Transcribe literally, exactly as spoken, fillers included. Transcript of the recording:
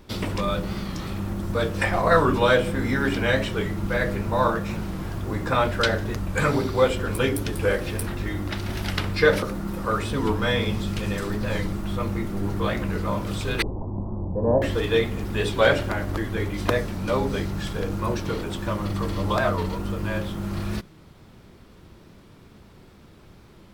But, but however, the last few years, and actually back in March, we contracted with Western Leak Detection to check our sewer mains and everything. Some people were blaming it on the city. And actually, they this last time through, they detected no leaks, that most of it's coming from the laterals, and that's